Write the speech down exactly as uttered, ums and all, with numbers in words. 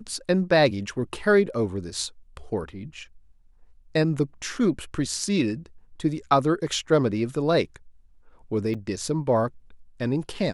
and baggage were carried over this portage, and the troops proceeded to the other extremity of the lake, where they disembarked and encamped.